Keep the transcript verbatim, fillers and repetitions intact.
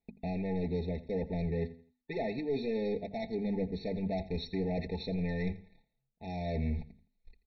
Uh, normally goes by Philip Landgrave. But yeah, he was a, a faculty member at the Southern Baptist Theological Seminary. Um,